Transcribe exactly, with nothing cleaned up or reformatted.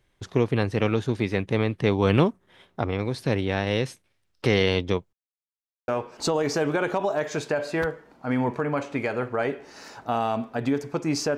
músculo financiero lo suficientemente bueno, a mí me gustaría es que yo So, so like I said, we've got a couple extra steps here. I mean, we're pretty much together, right? Um, I do have to put these sets